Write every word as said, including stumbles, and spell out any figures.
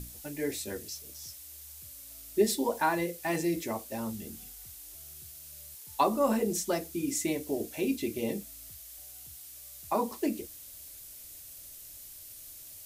under Services. This will add it as a drop-down menu. I'll go ahead and select the sample page again. I'll click it.